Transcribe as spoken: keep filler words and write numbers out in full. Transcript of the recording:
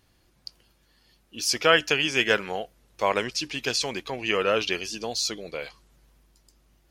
Il se caractérise également par la multiplication des cambriolages des résidences secondaires.